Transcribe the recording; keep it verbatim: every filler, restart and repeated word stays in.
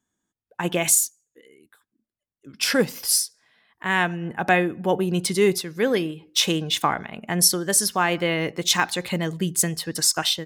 I guess, truths um, about what we need to do to really change farming. And so this is why the, the chapter kind of leads into a discussion